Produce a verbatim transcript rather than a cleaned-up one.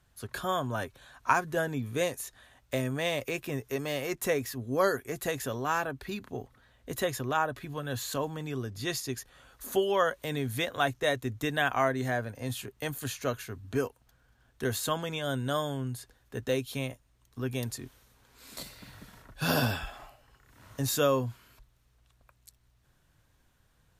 to come. Like, I've done events, and man, it can, it, man, it takes work. It takes a lot of people. It takes a lot of people, and there's so many logistics for an event like that that did not already have an infra- infrastructure built. There's so many unknowns that they can't look into. And so,